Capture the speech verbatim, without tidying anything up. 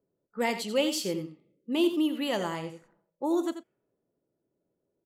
Graduation made me realize all the